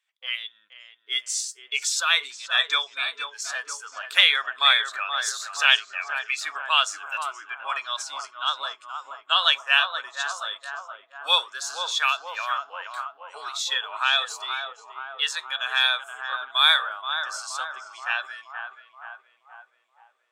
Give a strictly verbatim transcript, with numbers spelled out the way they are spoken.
And it's exciting, and I don't mean in the sense that, like, hey, Urban Meyer's gone, this is exciting now, we have to be super positive, that's what we've been wanting all season. Not like, not like that, but it's just like, whoa, this is a shot in the arm, like, holy shit, Ohio State isn't going to have Urban Meyer around. Like, this is something we haven't